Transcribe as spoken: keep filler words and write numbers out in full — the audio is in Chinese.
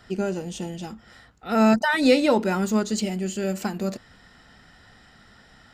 一个人身上。呃，当然也有，比方说之前就是反堕